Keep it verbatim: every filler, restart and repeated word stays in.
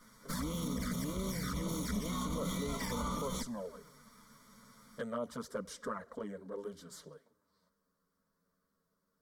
me, me, me, intimately and personally, and not just abstractly and religiously.